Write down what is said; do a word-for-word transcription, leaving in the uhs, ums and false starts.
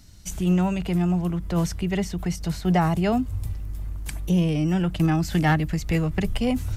Questi nomi che abbiamo voluto scrivere su questo sudario, e non lo chiamiamo sudario, poi spiego perché,